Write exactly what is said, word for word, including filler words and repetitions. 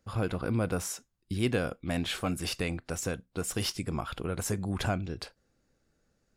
halt auch immer, dass jeder Mensch von sich denkt, dass er das Richtige macht oder dass er gut handelt.